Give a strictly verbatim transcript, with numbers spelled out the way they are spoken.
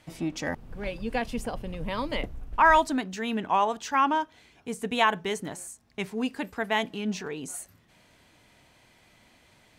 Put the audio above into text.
the future. Great, you got yourself a new helmet. Our ultimate dream in all of trauma is to be out of business if we could prevent injuries.